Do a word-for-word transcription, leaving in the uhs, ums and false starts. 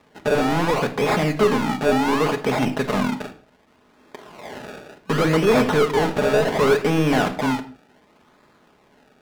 nuovo settecento Trump. Bisogna dire che oltre ad essere in